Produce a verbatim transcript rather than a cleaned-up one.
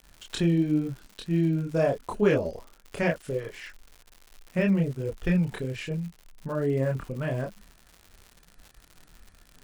to to that quill, Catfish. Hand me the pincushion, Marie Antoinette.